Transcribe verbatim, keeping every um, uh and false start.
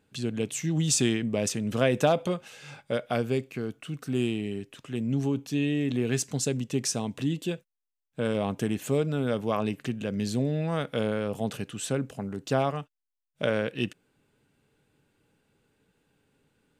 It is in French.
épisode là-dessus. Oui, c'est, bah, c'est une vraie étape euh, avec euh, toutes les, toutes les nouveautés, les responsabilités que ça implique. Euh, un téléphone, avoir les clés de la maison, euh, rentrer tout seul, prendre le car. Euh, et